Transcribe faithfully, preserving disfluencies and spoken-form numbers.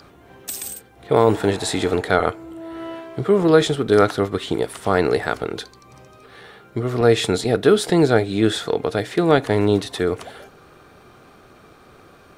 Come on, finish the siege of Ankara. Improve relations with the Elector of Bohemia finally happened. Improve relations, yeah, those things are useful, but I feel like I need to